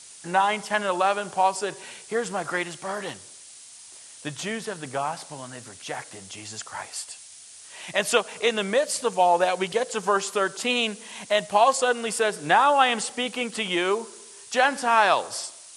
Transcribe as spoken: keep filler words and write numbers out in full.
nine, ten, and eleven, Paul said, here's my greatest burden. The Jews have the gospel and they've rejected Jesus Christ. And so in the midst of all that, we get to verse thirteen, and Paul suddenly says, now I am speaking to you, Gentiles.